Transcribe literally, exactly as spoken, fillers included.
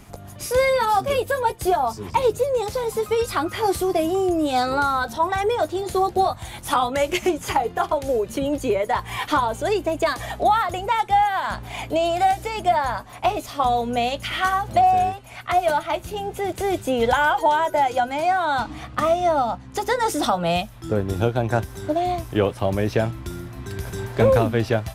是哦，可以这么久。哎，今年算是非常特殊的一年了，从来没有听说过草莓可以采到母亲节的。好，所以在这样，哇，林大哥，你的这个哎草莓咖啡，哎呦，还亲自自己拉花的，有没有？哎呦，这真的是草莓。对，你喝看看，喝看，有草莓香跟咖啡香。